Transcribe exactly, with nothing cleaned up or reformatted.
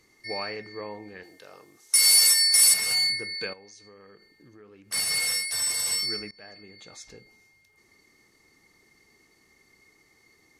wired wrong, and um, the bells were really, really badly adjusted.